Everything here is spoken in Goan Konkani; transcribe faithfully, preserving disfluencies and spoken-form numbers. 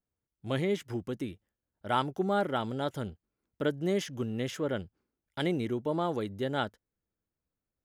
महेश भूपती, रामकुमार रामनाथन, प्रज्ञेश गुन्नेश्वरन आनी निरुपमा वैद्यनाथन